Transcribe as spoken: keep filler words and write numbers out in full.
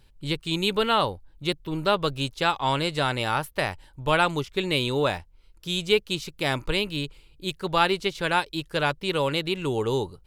यकीनी बनाओ जे तुं'दा बगीचा औने-जाने आस्तै बड़ा मुश्कल नेईं होऐ, की जे किश कैंपरें गी इक बारी च छड़ा इक राती रौह्‌ने दी लोड़ होग।